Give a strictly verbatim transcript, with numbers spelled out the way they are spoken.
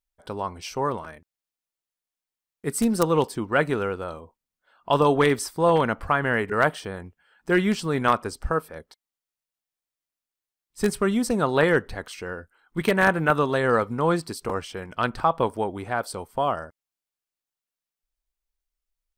along a shoreline. It seems a little too regular, though. Although waves flow in a primary direction, they're usually not this perfect. Since we're using a layered texture, we can add another layer of noise distortion on top of what we have so far.